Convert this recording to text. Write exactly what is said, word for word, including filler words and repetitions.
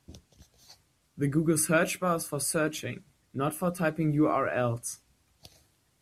The Google search bar is for searching, not for typing U R Ls.